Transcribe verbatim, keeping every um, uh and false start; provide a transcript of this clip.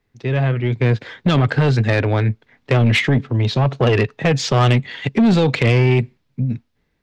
Did I have a Dreamcast? No, my cousin had one down the street from me, so I played it. Had Sonic. It was okay.